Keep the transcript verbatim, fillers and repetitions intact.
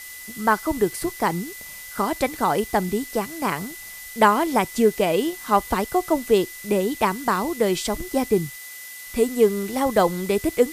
mà không được xuất cảnh, khó tránh khỏi tâm lý chán nản. Đó là chưa kể họ phải có công việc để đảm bảo đời sống gia đình. Thế nhưng lao động để thích ứng